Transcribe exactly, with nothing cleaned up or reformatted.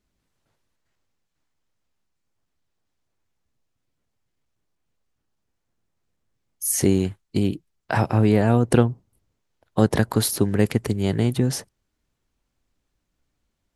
Sí, y ha- había otro, otra costumbre que tenían ellos